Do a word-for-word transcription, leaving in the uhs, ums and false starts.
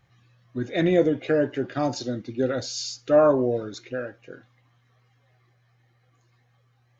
with any other character consonant to get a Star Wars character.